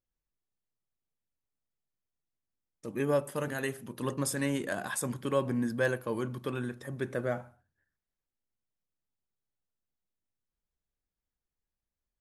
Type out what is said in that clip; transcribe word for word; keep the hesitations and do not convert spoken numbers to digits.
طب ايه بقى بتتفرج عليه في بطولات مثلا؟ ايه احسن بطولة بالنسبة لك، او ايه البطولة اللي بتحب تتابعها؟